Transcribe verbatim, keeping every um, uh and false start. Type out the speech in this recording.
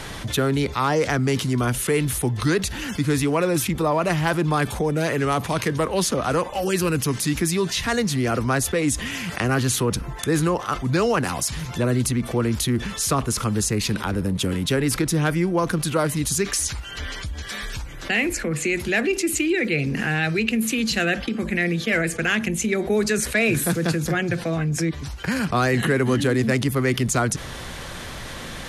Joni, I am making you my friend for good because you're one of those people I want to have in my corner and in my pocket, but also I don't always want to talk to you because you'll challenge me out of my space. And I just thought there's no uh, no one else that I need to be calling to start this conversation other than Joni. Joni, it's good to have you. Welcome to Drive three to six. Thanks, Horsey. It's lovely to see you again. Uh, we can see each other. People can only hear us, but I can see your gorgeous face, which is wonderful on Zoom. Oh, incredible, Joni. Thank you for making time to